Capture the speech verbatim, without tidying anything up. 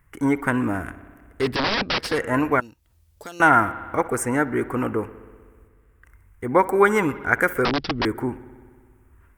nye kwan mu a edwuma bɛkyerɛ ɛnwa kwan a ɔkɔsanya breku no do. Ibɔkɔ wonyim akafa wutu breku.